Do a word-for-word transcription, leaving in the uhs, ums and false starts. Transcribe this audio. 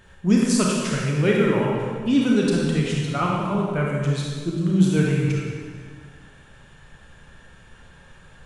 With such a training later on, even the temptations of alcoholic beverages would lose their danger.